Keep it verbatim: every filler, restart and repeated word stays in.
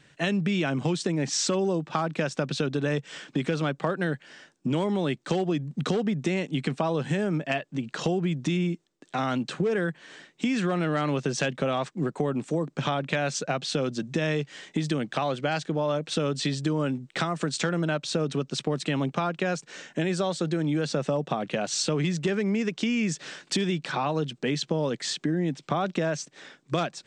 N B, I'm hosting a solo podcast episode today because my partner, normally Colby Colby Dant, you can follow him at the Colby D on Twitter. He's running around with his head cut off, recording four podcast episodes a day. He's doing college basketball episodes. He's doing conference tournament episodes with the Sports Gambling Podcast, and he's also doing U S F L podcasts. So he's giving me the keys to the College Baseball Experience podcast. But